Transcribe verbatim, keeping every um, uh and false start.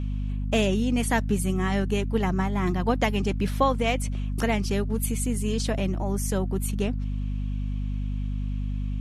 Eh yini esabhizi ngayo ke kulamalanga kodwa ke nje before that ngicela nje ukuthi sizisho and also ukuthi ke